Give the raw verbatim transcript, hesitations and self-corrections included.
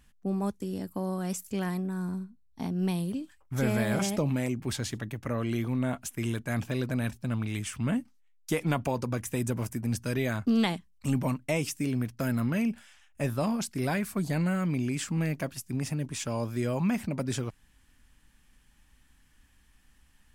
πούμε ότι εγώ έστειλα ένα ε, mail. Βεβαίως, και... το mail που σας είπα και προλίγου να στείλετε αν θέλετε να έρθετε να μιλήσουμε. Και να πω το backstage από αυτή την ιστορία. Ναι. Λοιπόν, έχει στείλει Μυρτώ ένα mail εδώ στη Λάιφο για να μιλήσουμε κάποια στιγμή σε ένα επεισόδιο. Μέχρι να απαντήσω εγώ.